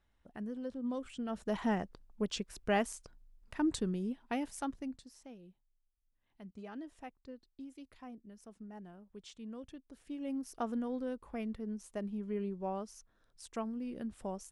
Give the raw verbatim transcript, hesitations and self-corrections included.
and a little motion of the head, which expressed, "Come to me, I have something to say," and the unaffected, easy kindness of manner which denoted the feelings of an older acquaintance than he really was, strongly enforced